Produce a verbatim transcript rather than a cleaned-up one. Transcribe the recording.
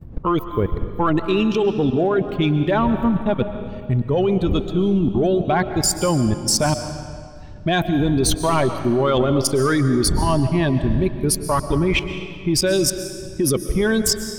Earthquake, for an angel of the Lord came down from heaven, and going to the tomb rolled back the stone and sat on it. Matthew then describes the royal emissary who was on hand to make this proclamation. He says, his appearance